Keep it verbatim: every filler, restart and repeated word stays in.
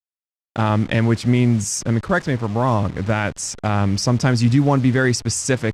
Um, and which means, I mean, correct me if I'm wrong, that um, sometimes you do want to be very specific